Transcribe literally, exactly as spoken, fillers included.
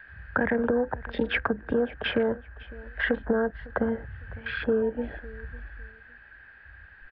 Королек, птичка певчая, шестнадцатая серия.